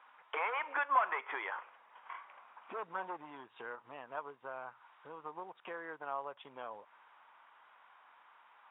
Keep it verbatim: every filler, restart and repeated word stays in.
Abe, good Monday to you. Good Monday to you, sir. Man, that was uh, that was a little scarier than I'll let you know.